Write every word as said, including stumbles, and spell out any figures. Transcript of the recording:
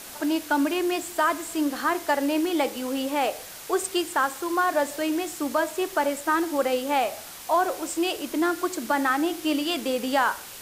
अपने कमरे में साज श्रृंगार करने में लगी हुई है। उसकी सासू माँ रसोई में सुबह से परेशान हो रही है और उसने इतना कुछ बनाने के लिए दे दिया